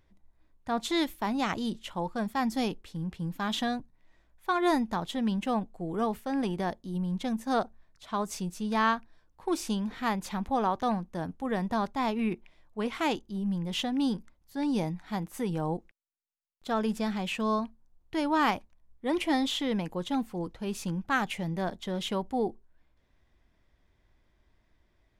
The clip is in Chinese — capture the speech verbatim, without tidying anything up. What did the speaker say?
导致反亚裔仇恨犯罪频频发生，放任导致民众骨肉分离的移民政策、超期羁押、酷刑和强迫劳动等不人道待遇，危害移民的生命、尊严和自由。赵立坚还说，对外，人权是美国政府推行霸权的遮羞布。